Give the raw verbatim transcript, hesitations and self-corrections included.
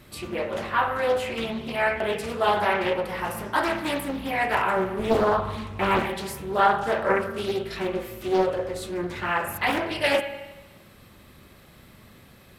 to be able to have a real tree in here, but I do love that I'm able to have some other plants in here that are real, and I just love the earthy kind of feel that this room has. I hope you guys